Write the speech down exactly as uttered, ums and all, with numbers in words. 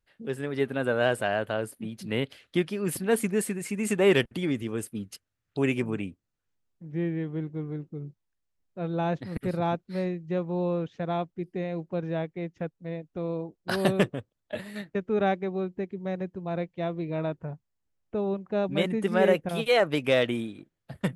उसने मुझे इतना ज्यादा हंसाया था उस स्पीच ने, क्योंकि उसने ना सीधे सीधे सीधी सीधा ही रटी हुई थी वो स्पीच, पूरी की पूरी। जी जी बिल्कुल बिल्कुल। और लास्ट में फिर रात में जब वो शराब पीते हैं ऊपर जाके छत में, तो वो चतुर आके बोलते कि मैंने तुम्हारा क्या बिगाड़ा था। तो उनका मैंने मैसेज तुम्हारा यही था। किया बिगाड़ी।